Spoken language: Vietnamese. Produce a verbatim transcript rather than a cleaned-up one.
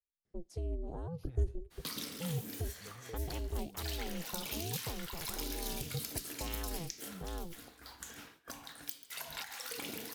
Chi nữa. Anh em thấy anh này có ý tàn tật cao nè, đúng không?